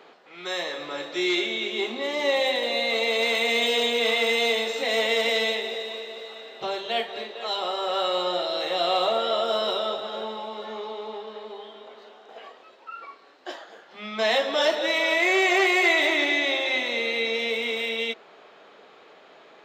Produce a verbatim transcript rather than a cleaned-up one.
मैं मदीने से पलट आया हूँ, मैं मदीने